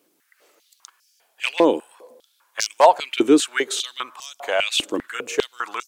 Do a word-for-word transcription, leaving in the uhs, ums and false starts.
Hello, and welcome to this week's sermon podcast from Good Shepherd Lutheran